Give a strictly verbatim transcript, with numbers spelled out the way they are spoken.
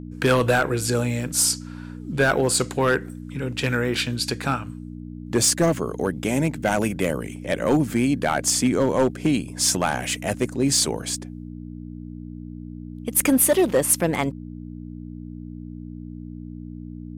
build that resilience that will support, you know, generations to come. Discover Organic Valley Dairy at ov.coop slash ethically sourced. It's Consider This from N